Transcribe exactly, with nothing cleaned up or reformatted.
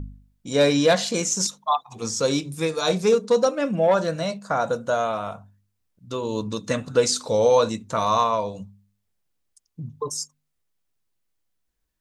E aí achei esses quadros. Aí veio, aí veio toda a memória, né, cara, da, do, do tempo da escola e tal.